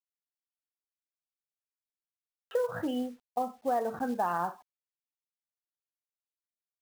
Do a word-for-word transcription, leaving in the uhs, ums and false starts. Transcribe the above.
Llwch chi os gwelwch yn dda.